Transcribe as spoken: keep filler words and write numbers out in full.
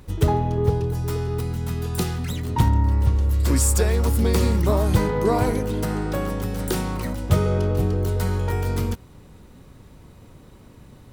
Please stay with me, my bride.